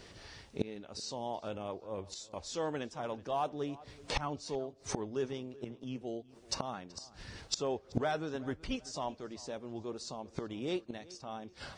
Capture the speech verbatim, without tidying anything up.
in a, song, in a, a, a sermon entitled Godly Counsel for Living in Evil Times. So rather than repeat Psalm thirty-seven, we'll go to Psalm thirty-eight next time.